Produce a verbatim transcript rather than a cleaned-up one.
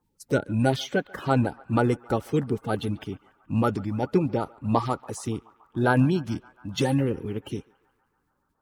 ꯅꯁꯔꯠ ꯈꯥꯟꯅ ꯃꯂꯤꯛ ꯀꯥꯐꯨꯔꯕꯨ ꯐꯥꯖꯤꯟꯈꯤ꯫ ꯃꯗꯨꯒꯤ ꯃꯇꯨꯡꯗ ꯃꯍꯥꯛ ꯑꯁꯤ ꯂꯥꯟꯃꯤꯒꯤ ꯖꯦꯅꯔꯦꯜ ꯑꯣꯏꯔꯛꯈꯤ꯫